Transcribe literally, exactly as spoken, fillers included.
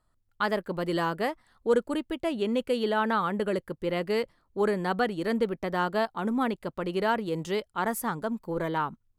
அதற்கு பதிலாக, ஒரு குறிப்பிட்ட எண்ணிக்கையிலான ஆண்டுகளுக்குப் பிறகு ஒரு நபர் இறந்துவிட்டதாக அனுமானிக்கப்படுகிறார் என்று அரசாங்கம் கூறலாம்.